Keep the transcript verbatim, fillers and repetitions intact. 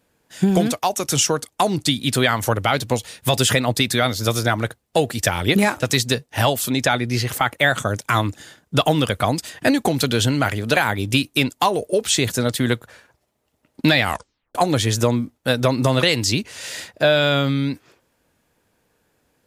Hmm. Komt er altijd een soort anti-Italiaan voor de buitenpost. Wat dus geen anti-Italiaan is. Dat is namelijk ook Italië. Ja. Dat is de helft van Italië die zich vaak ergert aan de andere kant. En nu komt er dus een Mario Draghi. Die in alle opzichten natuurlijk, nou ja, anders is dan, dan, dan Renzi. Um,